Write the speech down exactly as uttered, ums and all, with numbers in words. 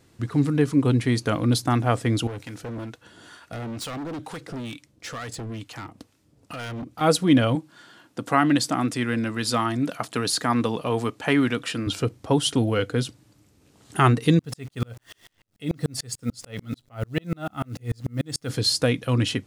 We come from different countries, don't understand how things work in Finland. Um, so I'm going to quickly try to recap. Um, as we know, the Prime Minister Antti Rinne resigned after a scandal over pay reductions for postal workers, and in particular, inconsistent statements by Rinne and his Minister for State Ownership